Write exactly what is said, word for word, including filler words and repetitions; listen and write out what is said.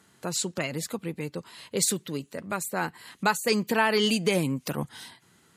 su Periscope, ripeto, e su Twitter. Basta, basta entrare lì dentro.